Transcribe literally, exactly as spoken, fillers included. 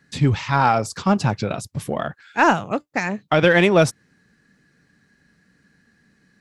who has contacted us before. Oh, okay. Are there any listeners